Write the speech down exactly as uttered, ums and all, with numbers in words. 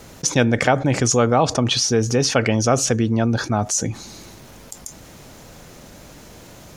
Неоднократно их излагал, в том числе здесь, в Организации Объединенных Наций.